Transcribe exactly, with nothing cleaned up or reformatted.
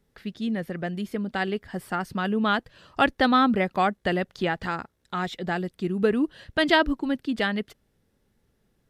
की नजरबंदी से मुतालिक हसास मालूमात और तमाम रिकॉर्ड तलब किया था। आज अदालत के रूबरू पंजाब हुकूमत की जानिब